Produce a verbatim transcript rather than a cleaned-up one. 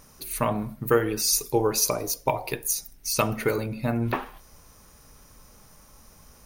from various oversized pockets, some trailing hen.